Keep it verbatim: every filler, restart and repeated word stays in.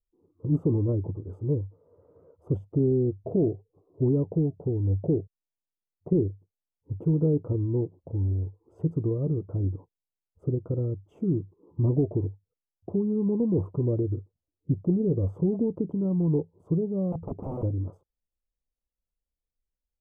嘘のないことですね。そして、孝、親孝行の孝、弟、兄弟間のこの節度ある態度、それから忠、真心、こういうものも含まれる。言ってみれば総合的なもの、それが徳になります。